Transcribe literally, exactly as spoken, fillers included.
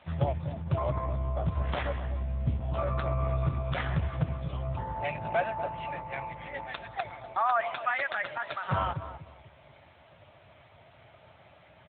Oh, expired by Taj Mahal.